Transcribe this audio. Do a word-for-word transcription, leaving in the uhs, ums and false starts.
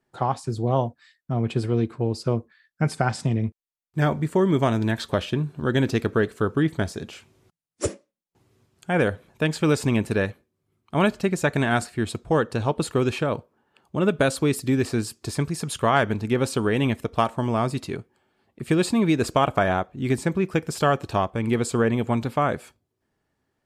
cost as well, uh, which is really cool. So that's fascinating. Now, before we move on to the next question, we're going to take a break for a brief message. Hi there. Thanks for listening in today. I wanted to take a second to ask for your support to help us grow the show. One of the best ways to do this is to simply subscribe and to give us a rating if the platform allows you to. If you're listening via the Spotify app, you can simply click the star at the top and give us a rating of one to five.